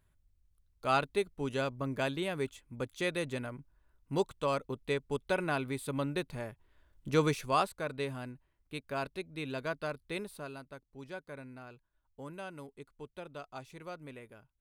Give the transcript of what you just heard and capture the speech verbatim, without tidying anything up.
ਕਾਰਤਿਕ ਪੂਜਾ ਬੰਗਾਲੀਆਂ ਵਿੱਚ ਬੱਚੇ ਦੇ ਜਨਮ, ਮੁੱਖ ਤੌਰ ਉੱਤੇ ਪੁੱਤਰ ਨਾਲ ਵੀ ਸਬੰਧਿਤ ਹੈ, ਜੋ ਵਿਸ਼ਵਾਸ ਕਰਦੇ ਹਨ ਕਿ ਕਾਰਤਿਕ ਦੀ ਲਗਾਤਾਰ ਤਿੰਨ ਸਾਲਾਂ ਤੱਕ ਪੂਜਾ ਕਰਨ ਨਾਲ ਉਨ੍ਹਾਂ ਨੂੰ ਇੱਕ ਪੁੱਤਰ ਦਾ ਅਸ਼ੀਰਵਾਦ ਮਿਲੇਗਾ।